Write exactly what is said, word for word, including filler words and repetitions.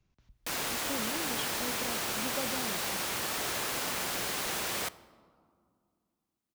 Ты можешь поиграть в угадайку?